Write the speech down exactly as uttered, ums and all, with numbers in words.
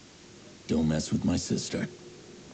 Don't mess with my sister.